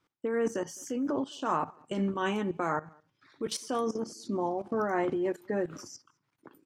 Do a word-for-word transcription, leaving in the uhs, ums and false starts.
There is a single shop in Maianbar which sells a small variety of goods.